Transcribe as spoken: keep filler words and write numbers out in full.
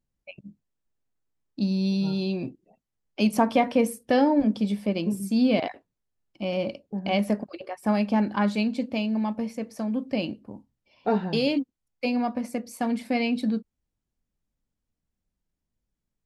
Ah, E, e só que a questão que uhum, diferencia é, uhum, essa comunicação é que a, a gente tem uma percepção do tempo. aham, Ele tem uma percepção diferente do